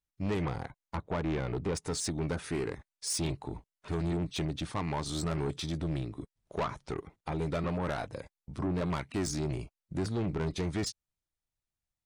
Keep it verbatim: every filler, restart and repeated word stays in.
Neymar, aquariano desta segunda-feira. cinco. Reuniu um time de famosos na noite de domingo. quatro. Além da namorada, Bruna Marquezine, deslumbrante a investir.